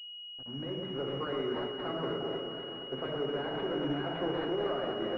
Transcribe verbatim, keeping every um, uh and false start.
make the phrase comfortable. If I go back to the natural floor idea,